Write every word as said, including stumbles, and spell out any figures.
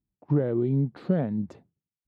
growing trend.